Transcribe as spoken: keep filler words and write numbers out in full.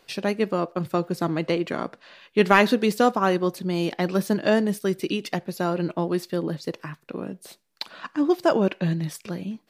Should I give up and focus on my day job? Your advice would be so valuable to me. I'd listen earnestly to each episode and always feel lifted afterwards. I love that word, earnestly.